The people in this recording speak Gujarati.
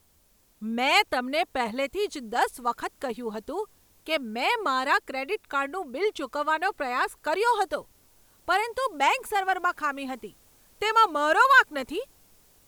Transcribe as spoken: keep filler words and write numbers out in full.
મેં તમને પહેલેથી જ દસ વખત કહ્યું હતું કે મેં મારા ક્રેડિટ કાર્ડનું બિલ ચૂકવવાનો પ્રયાસ કર્યો હતો, પરંતુ બેંક સર્વરમાં ખામી હતી. તેમાં મારો વાંક નથી!